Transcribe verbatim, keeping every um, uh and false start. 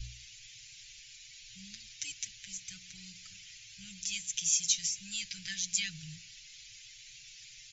Ну ты-то пиздоболка, ну детский сейчас нету дождя, блин.